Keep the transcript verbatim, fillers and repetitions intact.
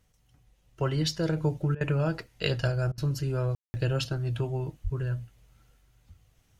Poliesterreko kuleroak eta gantzontzi babesak erosten ditugu gurean.